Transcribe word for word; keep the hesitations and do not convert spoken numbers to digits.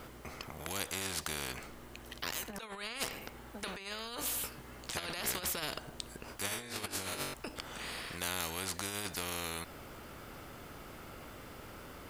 What is good? The rent, the bills. So that's what's up. That is what's up. Nah, what's good? The